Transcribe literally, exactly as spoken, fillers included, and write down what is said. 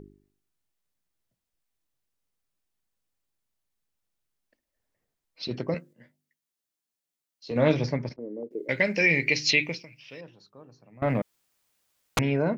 Si te con- si no, ellos lo están pasando mal. Acá te digo que es chico, están feas las cosas, hermano. Comida.